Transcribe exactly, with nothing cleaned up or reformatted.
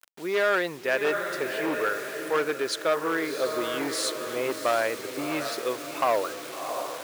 We are indebted to Huber for the discovery of the use made by the bees of pollen.